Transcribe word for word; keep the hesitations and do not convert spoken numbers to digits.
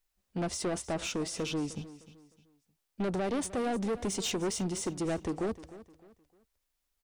на всю оставшуюся жизнь. На дворе стоял две тысячи восемьдесят девятый год,